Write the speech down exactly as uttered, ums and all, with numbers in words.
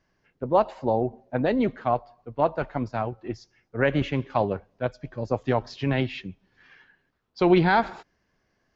the blood flow, and then you cut, the blood that comes out is reddish in color. That's because of the oxygenation. So we have